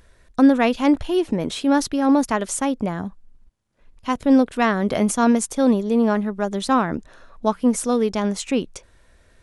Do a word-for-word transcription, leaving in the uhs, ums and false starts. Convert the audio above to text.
On the right-hand pavement. She must be almost out of sight now. Catherine looked round and saw Miss Tilney leaning on her brother's arm, walking slowly down the street.